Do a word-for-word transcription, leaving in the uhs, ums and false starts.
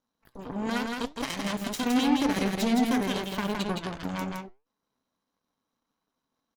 non ottenne ufficialmente la reggenza degli affari di governo.